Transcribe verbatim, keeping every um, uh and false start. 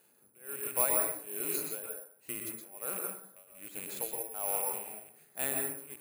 Their device is that heats water uh, using solar power, and